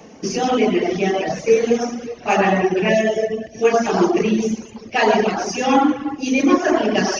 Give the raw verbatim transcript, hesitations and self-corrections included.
de energía traseros para lograr fuerza motriz, calefacción y demás aplicaciones.